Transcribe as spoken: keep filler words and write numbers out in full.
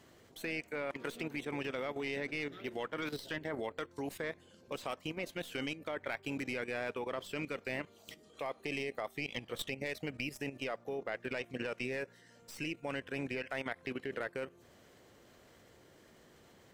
से एक interesting feature मुझे लगा वो ये है कि ये वाटर रेजिस्टेंट है, वाटर प्रूफ है और साथ ही में इसमें स्विमिंग का ट्रैकिंग भी दिया गया है। तो अगर आप स्विम करते हैं तो आपके लिए काफ़ी इंटरेस्टिंग है। इसमें बीस दिन की आपको बैटरी लाइफ मिल जाती है। Sleep monitoring, real time activity tracker,